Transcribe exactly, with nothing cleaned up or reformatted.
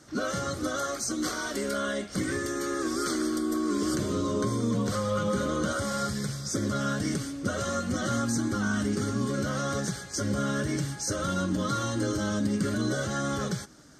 Love, love somebody like you. I'm gonna love somebody, love, love somebody who loves somebody, someone to love me, gonna love.